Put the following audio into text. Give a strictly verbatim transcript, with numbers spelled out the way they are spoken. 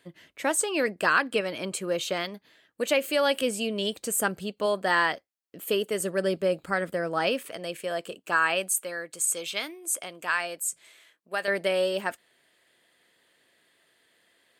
Trusting your God-given intuition, which I feel like is unique to some people, that faith is a really big part of their life and they feel like it guides their decisions and guides whether they have